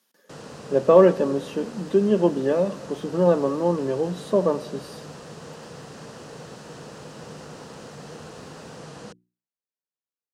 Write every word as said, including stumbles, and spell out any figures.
La parole est à Monsieur Denys Robiliard, pour soutenir l'amendement numéro cent vingt-six.